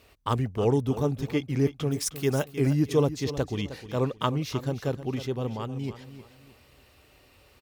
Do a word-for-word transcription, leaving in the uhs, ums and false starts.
আমি বড় দোকান থেকে ইলেকট্রনিক্স কেনা এড়িয়ে চলার চেষ্টা করি কারণ আমি সেখানকার পরিষেবার মান নিয়ে।